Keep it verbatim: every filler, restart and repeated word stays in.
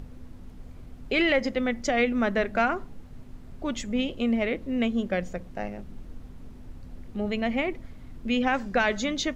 Illegitimate child mother का कुछ भी इनहेरिट नहीं कर सकता है। Moving ahead, we have guardianship